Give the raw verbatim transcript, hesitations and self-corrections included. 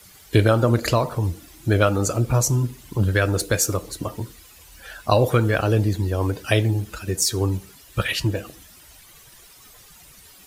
Wir werden damit klarkommen. Wir werden uns anpassen und wir werden das Beste daraus machen. Auch wenn wir alle in diesem Jahr mit einigen Traditionen brechen werden.